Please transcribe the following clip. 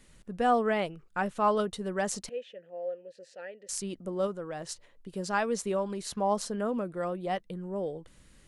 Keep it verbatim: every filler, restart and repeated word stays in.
The bell rang. I followed to the recitation hall and was assigned a seat below the rest because I was the only small Sonoma girl yet enrolled.